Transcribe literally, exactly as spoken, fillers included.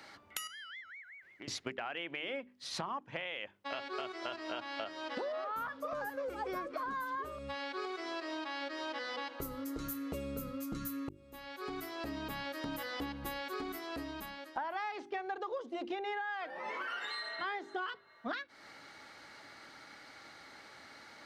इस पिटारे में सांप है। अरे इसके अंदर तो कुछ दिख ही नहीं रहा है। सांप? हाँ?